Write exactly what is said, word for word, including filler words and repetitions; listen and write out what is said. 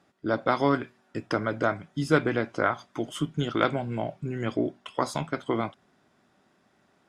La parole est à Madame Isabelle Attard, pour soutenir l'amendement numéro trois cent quatre-vingt-trois.